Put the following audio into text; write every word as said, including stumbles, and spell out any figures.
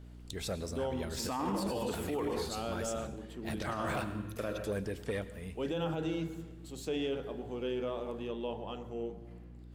Your son doesn't have a younger sister. Sons of the Force. My son and our uh, blended family. وإذا حديث سير أبو هريرة رضي الله عنه